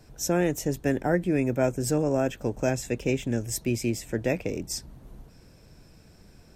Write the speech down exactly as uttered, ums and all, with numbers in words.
Science has been arguing about the zoological classification of the species for decades.